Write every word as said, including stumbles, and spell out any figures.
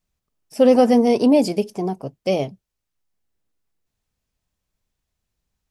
それが全然イメージできてなくって、